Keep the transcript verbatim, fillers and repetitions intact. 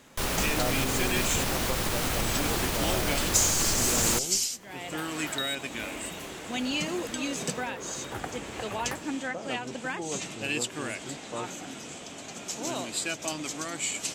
And we finish with the blow guns to thoroughly dry the gun. When you use the brush, did the water come directly out of the brush? That is correct. Awesome. Cool. When we step on the brush,